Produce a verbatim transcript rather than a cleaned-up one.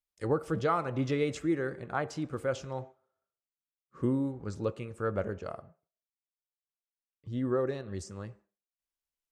It worked for John, a D J H reader, an I T professional who was looking for a better job. He wrote in recently,